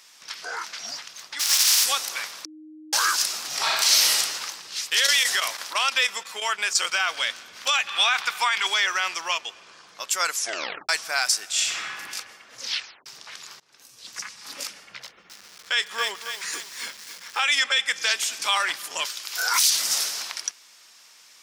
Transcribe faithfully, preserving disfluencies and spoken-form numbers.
You what thing? Here you go. Rendezvous coordinates are that way. But we'll have to find a way around the rubble. I'll try to find a side passage. Hey, Groot. How do you make a dead Chitauri float?